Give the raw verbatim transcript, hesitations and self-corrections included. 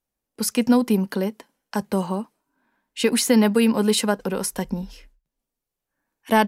Poskytnout jim klid a toho, že už se nebojím odlišovat od ostatních. Rád